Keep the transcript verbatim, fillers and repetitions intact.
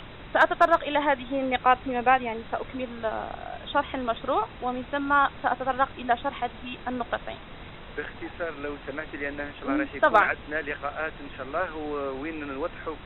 سأتطرق إلى هذه النقاط فيما بعد، يعني سأكمل شرح المشروع ومن ثم سأتطرق إلى شرح هذه النقطتين باختصار لو سمحت، لأن إن شاء الله راح يكون عندنا لقاءات إن شاء الله وين نوضحوا